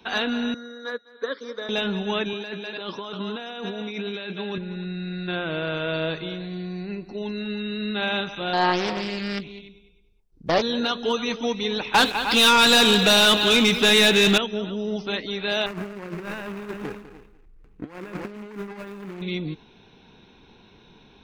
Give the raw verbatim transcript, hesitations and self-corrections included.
أن نتخذ لهوا لاتخذناه من لدنا إن كنا فاعلين بل نقذف بالحق على الباطل فيدمغه فإذا هو زاهق ولكم الويل